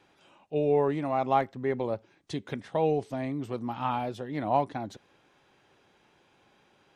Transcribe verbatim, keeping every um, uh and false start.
Or, you know, I'd like to be able to, to control things with my eyes, or, you know, all kinds of